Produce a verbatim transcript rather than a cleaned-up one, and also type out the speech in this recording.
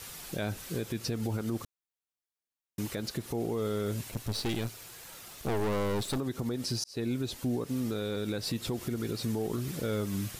ja, det tempo, han nu ganske få øh, kan passere. Og øh, så når vi kommer ind til selve spurten, øh, lad os sige to kilometer til mål, øh,